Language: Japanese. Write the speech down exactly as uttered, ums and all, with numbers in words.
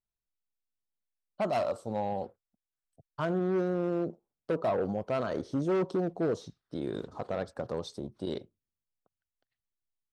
ただ、その、担任とかを持たない非常勤講師っていう働き方をしていて、